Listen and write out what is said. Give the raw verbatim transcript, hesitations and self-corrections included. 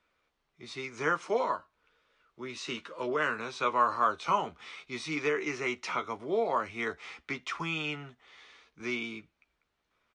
You see, therefore, we seek awareness of our heart's home. You see, there is a tug of war here between the